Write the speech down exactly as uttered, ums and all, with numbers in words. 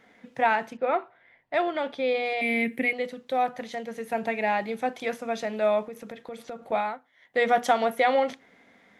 Pratico, è uno che prende tutto a trecentosessanta gradi. Infatti io sto facendo questo percorso qua, dove facciamo sia mol